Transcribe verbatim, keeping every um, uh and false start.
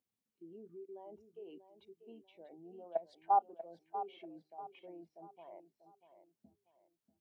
These landscapes to feature numerous tropical species of trees and plants.